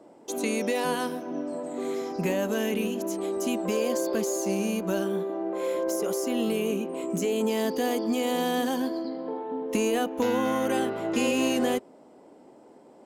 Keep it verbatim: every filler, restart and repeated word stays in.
Тебя говорить тебе спасибо все сильней день ото дня. Ты опора и надежда.